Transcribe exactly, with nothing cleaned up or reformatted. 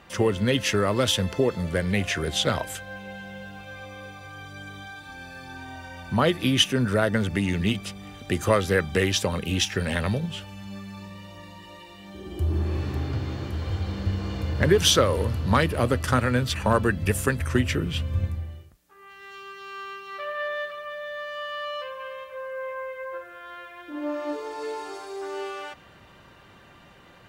towards nature are less important than nature itself. Might Eastern dragons be unique because they're based on Eastern animals? And if so, might other continents harbor different creatures?